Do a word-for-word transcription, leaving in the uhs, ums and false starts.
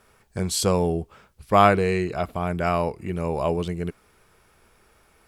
And so Friday, I find out, you know, I wasn't going to